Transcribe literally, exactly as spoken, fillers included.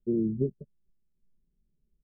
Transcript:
Et je-